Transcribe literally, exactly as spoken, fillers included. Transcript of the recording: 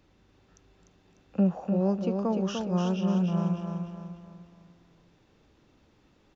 у холдика ушла жена